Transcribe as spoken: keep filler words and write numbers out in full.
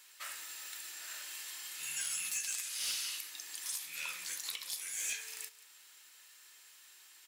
なんでだ。なんでこの俺が。